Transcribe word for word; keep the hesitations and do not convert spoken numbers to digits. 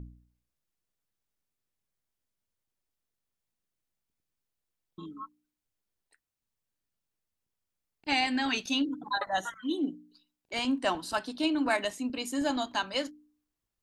É, não, e quem guarda assim, é então, só que quem não guarda assim precisa anotar mesmo,